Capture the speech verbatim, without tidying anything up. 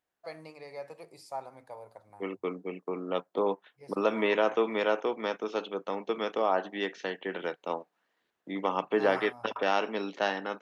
Pending रह गया था जो इस साल हमें कवर करना है। बिल्कुल, बिल्कुल। अब तो ये सब मतलब मेरा तो मेरा तो मैं तो सच बताऊँ तो मैं तो आज भी एक्साइटेड रहता हूँ कि वहाँ पे जाके इतना हाँ, प्यार मिलता है ना